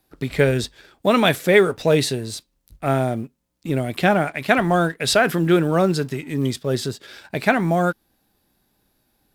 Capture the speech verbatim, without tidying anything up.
because one of my favorite places, um, you know, I kind of, I kind of mark, aside from doing runs at the, in these places, I kind of mark